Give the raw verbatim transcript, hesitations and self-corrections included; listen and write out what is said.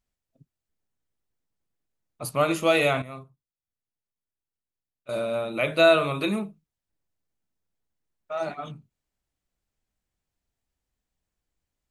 اسمراني شويه يعني اه آه، اللعيب ده رونالدينيو. اه يا عم.